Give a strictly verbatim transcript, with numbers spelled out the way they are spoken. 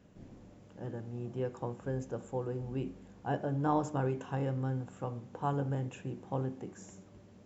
at a media conference the following week I announced my retirement from parliamentary politics